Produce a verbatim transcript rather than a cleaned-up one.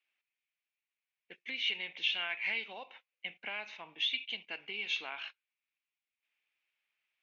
De plysje nimt de saak heech op en praat fan besykjen ta deaslach.